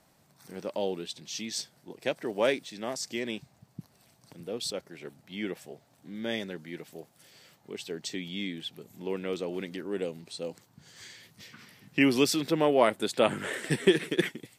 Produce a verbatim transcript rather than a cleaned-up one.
They're the oldest, and she's kept her weight. She's not skinny. And those suckers are beautiful. Man, they're beautiful. Wish there were two ewes, but Lord knows I wouldn't get rid of them. So he was listening to my wife this time.